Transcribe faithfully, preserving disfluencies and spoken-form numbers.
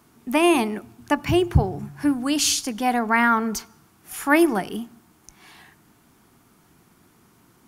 then the people who wish to get around freely